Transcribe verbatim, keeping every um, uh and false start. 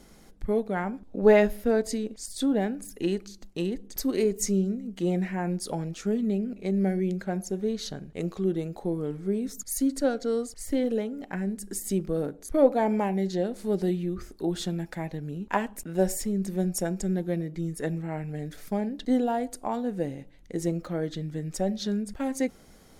program where thirty students aged eight to eighteen gain hands-on training in marine conservation, including coral reefs, sea turtles, sailing, and seabirds. Program manager for the Youth Ocean Academy at the Saint Vincent and the Grenadines Environment Fund, Delight Oliver, is encouraging Vincentians partic-